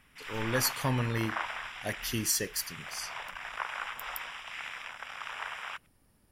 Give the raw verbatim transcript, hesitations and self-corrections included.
or less commonly a key sextant.